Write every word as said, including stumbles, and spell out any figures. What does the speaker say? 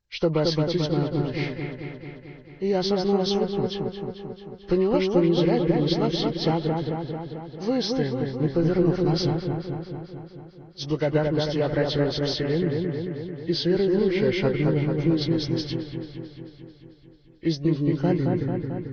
чтобы осветить мое будущее. И я осознала свой путь. Поняла, что не зря перенесла все тяготы, выстояла, не повернув назад. С благодарностью я обратилась к Вселенной и с верой в лучшее шагнула в неизвестности. Из дневника Линды.